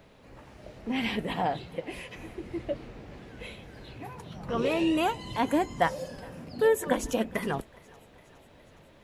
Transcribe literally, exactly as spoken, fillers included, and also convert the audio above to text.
奈良だってごめんね、あがったプースカしちゃったの。